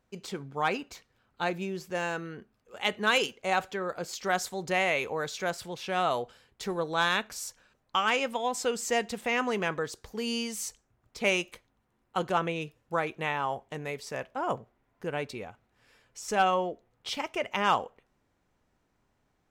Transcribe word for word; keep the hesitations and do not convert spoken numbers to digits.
to write. I've used them at night after a stressful day or a stressful show to relax. I have also said to family members, please take a gummy right now. And they've said, oh, good idea. So check it out.